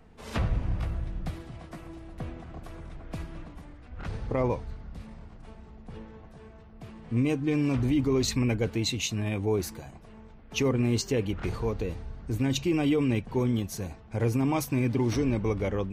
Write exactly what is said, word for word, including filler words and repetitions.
Пролог. Медленно двигалось многотысячное войско. Черные стяги пехоты, значки наемной конницы, разномастные дружины благородных